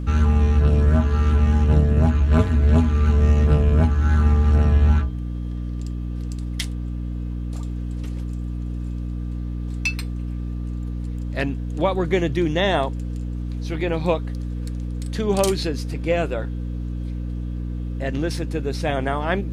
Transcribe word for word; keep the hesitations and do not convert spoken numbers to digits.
And what we're going to do now is we're going to hook two hoses together and listen to the sound. Now I'm